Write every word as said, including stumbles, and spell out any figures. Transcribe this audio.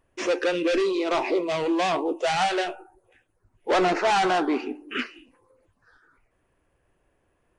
السكندري رحمه الله تعالى ونفعنا به.